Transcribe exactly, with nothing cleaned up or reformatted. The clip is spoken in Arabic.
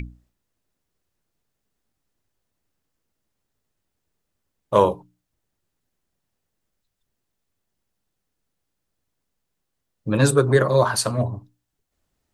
اه، بنسبة كبيرة اه حسموها.